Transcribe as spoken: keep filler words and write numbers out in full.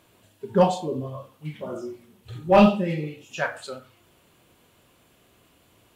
the Gospel of Mark, week by week, one thing in each chapter,